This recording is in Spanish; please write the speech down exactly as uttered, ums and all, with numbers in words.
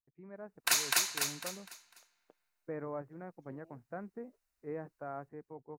efímera, se puede decir, de vez en cuando, pero así una compañía constante es hasta hace poco